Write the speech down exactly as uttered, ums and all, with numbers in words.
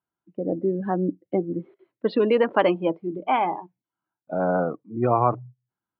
Du har en personlig erfarenhet hur det är. Uh, jag har